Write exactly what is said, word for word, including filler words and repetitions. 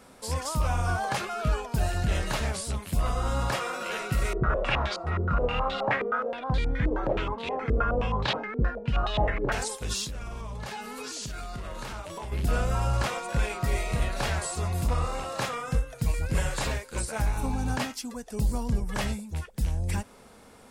That's for sure. When I met you at the roller rink, cut